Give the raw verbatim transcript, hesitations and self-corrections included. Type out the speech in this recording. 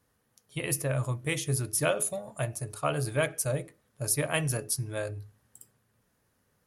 Hier ist der Europäische Sozialfonds ein zentrales Werkzeug, das wir einsetzen werden.